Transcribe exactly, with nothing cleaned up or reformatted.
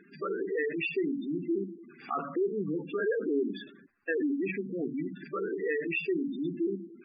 é estendido a todos os outros vereadores. É, existe um convite para, é estendido